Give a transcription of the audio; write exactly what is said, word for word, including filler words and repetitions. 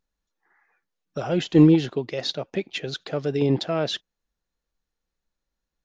The host and musical guest are pictures cover the entire screen.